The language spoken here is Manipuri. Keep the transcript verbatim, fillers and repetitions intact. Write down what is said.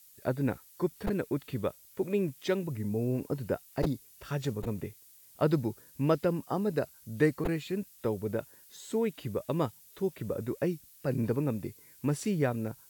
ꯑꯗꯨꯅ ꯀꯨꯞꯊꯅ ꯎꯠꯈꯤꯕ ꯄꯨꯛꯅꯤꯡ ꯆꯪꯕꯒꯤ ꯃꯑꯣꯡ ꯑꯗꯨꯗ ꯑꯩ ꯊꯥꯖꯕ ꯉꯝꯗꯦ꯫ ꯑꯗꯨꯕꯨ ꯃꯇꯝ ꯑꯃꯗ ꯗꯦꯀꯣꯔꯦꯁꯟ ꯇꯧꯕꯗ ꯁꯣꯏꯈꯤꯕ ꯑꯃ ꯊꯣꯛꯈꯤꯕ ꯑꯗꯨ ꯑꯩ ꯄꯟꯗꯕ ꯉꯝꯗꯦ꯫ ꯃꯁꯤ ꯌꯥꯝꯅ